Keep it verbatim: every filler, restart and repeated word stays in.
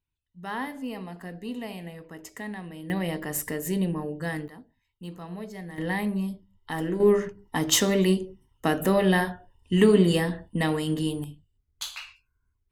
Baadhi ya makabila yanayopatikana maeneo ya kaskazini mwa Uganda ni pamoja na Lanye, Alur, Acholi, Padhola, Lulia na wengine.